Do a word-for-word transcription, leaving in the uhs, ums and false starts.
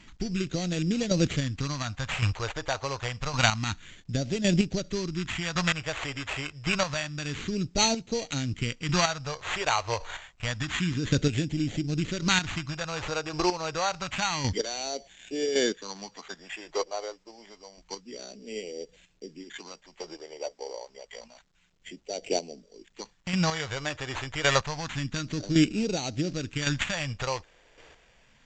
pubblicò nel millenovecentonovantacinque, spettacolo che è in programma da venerdì quattordici a domenica sedici di novembre. Sul palco anche Edoardo Siravo, che ha deciso, è stato gentilissimo di fermarsi qui da noi su Radio Bruno. Edoardo, ciao! Grazie, sono molto felice di tornare al Duce dopo un po' di anni e, e di, soprattutto di venire a Bologna, che è una città che amo molto. E noi ovviamente di sentire la tua voce intanto qui in radio, perché al centro